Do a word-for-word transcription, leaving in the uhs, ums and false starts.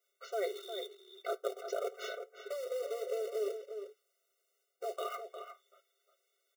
臭いだと思っちゃう。なんか